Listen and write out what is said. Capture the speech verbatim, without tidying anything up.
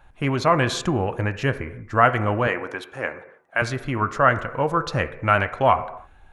He was on his stool in a jiffy, driving away with his pen, as if he were trying to overtake nine o'clock.